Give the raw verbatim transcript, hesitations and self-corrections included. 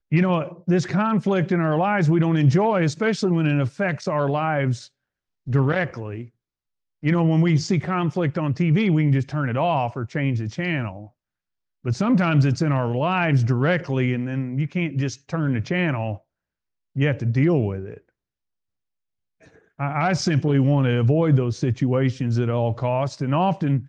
You know, this conflict in our lives we don't enjoy, especially when it affects our lives directly. You know, when we see conflict on T V, we can just turn it off or change the channel. But sometimes it's in our lives directly, and then you can't just turn the channel. You have to deal with it. I, I simply want to avoid those situations at all costs. And often